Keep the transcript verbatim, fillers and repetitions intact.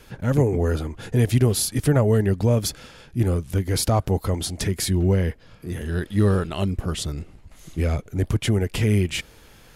Everyone wears them. And if you don't, if you're not wearing your gloves, you know, the Gestapo comes and takes you away. Yeah, you're you're an unperson. Yeah, and they put you in a cage.